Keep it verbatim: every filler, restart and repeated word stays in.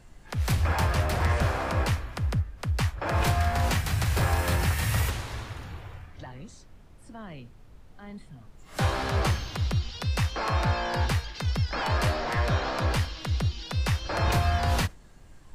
Gleis zwei. Einfahrt.